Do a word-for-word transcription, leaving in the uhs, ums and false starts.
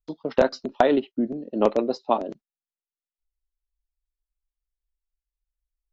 besucherstärksten Freilichtbühnen in Nordrhein-Westfalen.